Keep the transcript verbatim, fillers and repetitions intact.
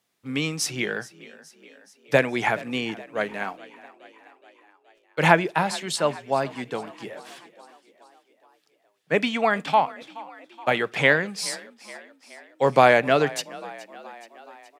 means here than we have need right now. But have you asked yourself why you don't give? Maybe you weren't taught by your parents or by another teacher.